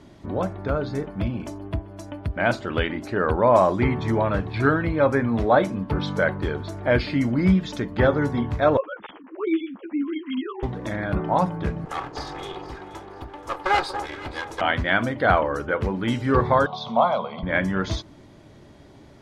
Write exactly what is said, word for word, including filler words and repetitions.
What does it mean? Master Lady Kira Ra leads you on a journey of enlightened perspectives as she weaves together the elements waiting to be revealed and often not seen. A fascinating and dynamic hour that will leave your heart smiling and your